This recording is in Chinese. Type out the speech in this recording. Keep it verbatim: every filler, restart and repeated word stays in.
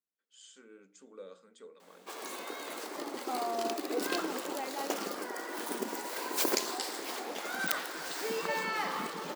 是住了很久了吗？呃，我父母是在意大利。